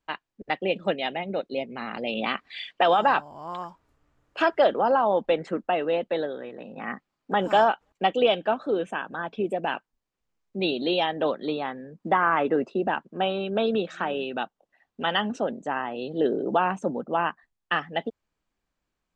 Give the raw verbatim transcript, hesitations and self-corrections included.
นักเรียนคนนี้แม่งโดดเรียนมาอะไรเงี้ยแต่ว่าแบบถ้าเกิดว่าเราเป็นชุดไปเวทไปเลยอะไรเงี้ยมันก็นักเรียนก็คือสามารถที่จะแบบหนีเรียนโดดเรียนได้โดยที่แบบไม่ไม่มีใครแบบมานั่งสนใจหรือว่าสมมติว่าอ่ะนัก